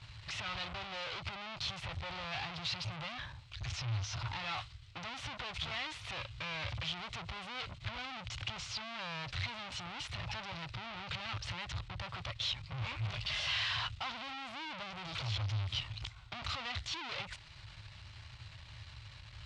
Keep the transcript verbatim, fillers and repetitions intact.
C'est un album éponyme qui s'appelle Aldécha Schneider. C'est bien ça. Alors, dans ce podcast, euh, je vais te poser plein de petites questions euh, très intimistes à toi de répondre. Donc là, ça va être au tac au tac. Okay. Okay. Organisé ou bordélique? Introverti ou extraverti?